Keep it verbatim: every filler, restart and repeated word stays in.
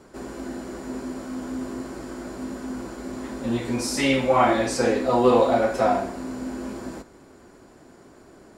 And you can see why I say a little at a time.